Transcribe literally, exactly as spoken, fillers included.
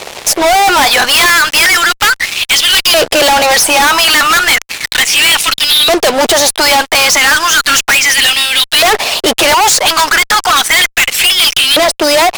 nueve de mayo, día, día de Europa. Es verdad que, que la Universidad Miguel Hernández recibe afortunadamente muchos estudiantes Erasmus de otros países de la Unión Europea y queremos en concreto conocer el perfil del que viene a estudiar